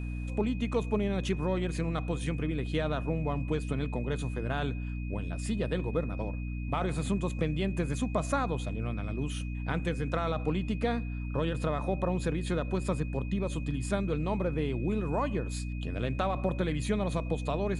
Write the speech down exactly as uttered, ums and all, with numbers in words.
Políticos ponían a Chip Rogers en una posición privilegiada rumbo a un puesto en el Congreso Federal o en la silla del gobernador. Varios asuntos pendientes de su pasado salieron a la luz. Antes de entrar a la política, Rogers trabajó para un servicio de apuestas deportivas utilizando el nombre de Will Rogers, quien alentaba por televisión a los apostadores